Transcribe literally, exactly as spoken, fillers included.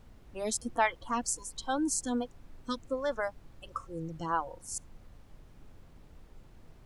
Various cathartic capsules tone the stomach, help the liver, and clean the bowels.